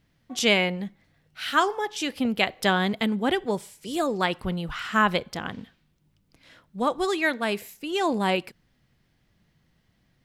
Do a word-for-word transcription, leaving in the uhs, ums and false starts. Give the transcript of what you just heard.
Imagine how much you can get done and what it will feel like when you have it done. What will your life feel like